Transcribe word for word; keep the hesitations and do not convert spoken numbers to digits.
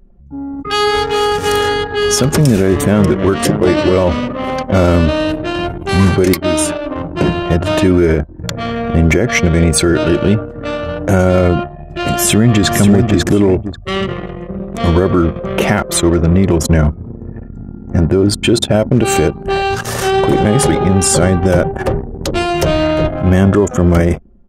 Something that I found that works quite well, um, anybody who's had to do a, an injection of any sort lately, uh, syringes come syringes with these little rubber caps over the needles now, and those just happen to fit quite nicely inside that mandrel from my